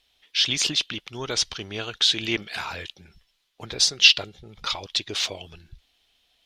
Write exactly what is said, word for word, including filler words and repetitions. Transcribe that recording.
Schließlich blieb nur das primäre Xylem erhalten und es entstanden krautige Formen.